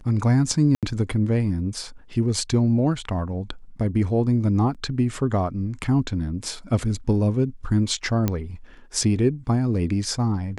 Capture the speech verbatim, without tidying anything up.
On glancing into the conveyance, he was still more startled by beholding the not-to-be-forgotten countenance of his beloved Prince Charlie, seated by a lady's side.